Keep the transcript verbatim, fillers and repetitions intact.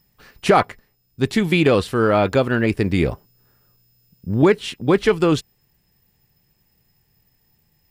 Chuck, the two vetoes for uh, Governor Nathan Deal. Which which of those